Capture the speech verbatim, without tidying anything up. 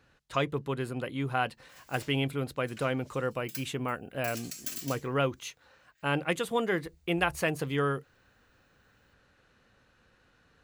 type of Buddhism that you had as being influenced by the Diamond Cutter by Geshe Martin, um, Michael Roach. And I just wondered, in that sense of your